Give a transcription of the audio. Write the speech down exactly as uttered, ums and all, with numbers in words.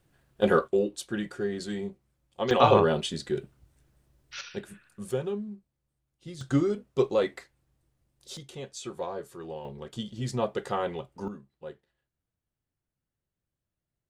And her ult's pretty crazy. I mean, all uh-huh. around, she's good. Like, Venom, he's good, but, like, he can't survive for long. Like, he he's not the kind, like, Groot. Like,